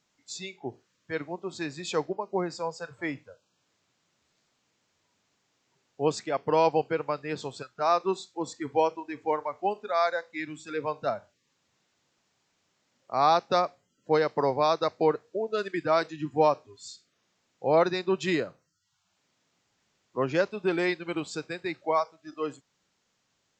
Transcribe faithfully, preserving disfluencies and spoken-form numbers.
cinco, perguntam se existe alguma correção a ser feita. Os que aprovam permaneçam sentados, os que votam de forma contrária queiram se levantar. A ata foi aprovada por unanimidade de votos. Ordem do dia. Projeto de lei número setenta e quatro de dois mil